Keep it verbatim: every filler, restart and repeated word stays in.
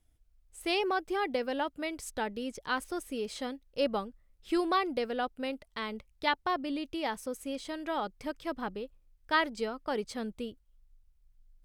ସେ ମଧ୍ୟ development studies association ଏବଂ ହ୍ୟୁମାନ ଡେଭଲପମେଣ୍ଟ ଆଣ୍ଡ କ୍ୟାପାବିଲିଟି ଆସୋସିଏସନ୍‌ର ଅଧ୍ୟକ୍ଷ ଭାବେ କାର୍ଯ୍ୟ କରିଛନ୍ତି ।